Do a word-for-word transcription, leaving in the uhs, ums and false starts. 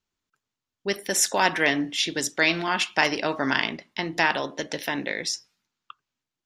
With the Squadron, she was brainwashed by the Overmind, and battled the Defenders.